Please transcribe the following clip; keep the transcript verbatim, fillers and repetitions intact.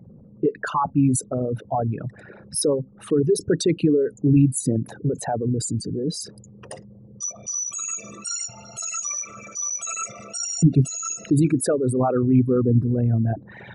copies of audio. So for this particular lead synth, let's have a listen to this. You can, as you can tell, there's a lot of reverb and delay on that.